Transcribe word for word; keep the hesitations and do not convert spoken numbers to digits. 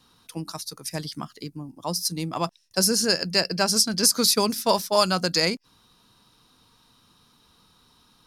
Atomkraft so gefährlich macht, eben rauszunehmen. Aber das ist, das ist eine Diskussion for, for another day.